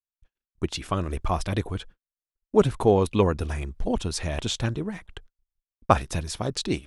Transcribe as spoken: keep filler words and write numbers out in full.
which he finally passed adequate, would have caused Laura Delane Porter's hair to stand erect. But it satisfied Steve.